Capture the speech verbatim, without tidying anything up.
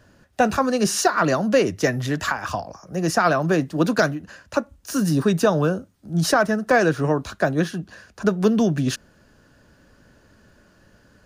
但他们那个夏凉被简直太好了，那个夏凉被我就感觉它自己会降温，你夏天盖的时候它感觉是它的温度比